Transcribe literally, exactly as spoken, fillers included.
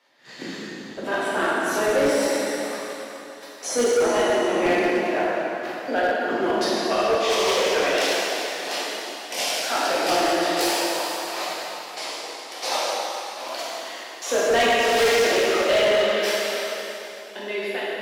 But that's that. So this sits ahead of me going here, but I'm not quite sure what to do. Cut it one end. So the legs are really put in a new fence.